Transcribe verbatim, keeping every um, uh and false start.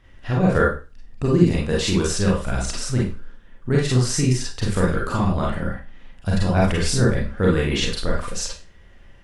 However, believing that she was still fast asleep, Rachel ceased to further call on her until after serving her ladyship's breakfast.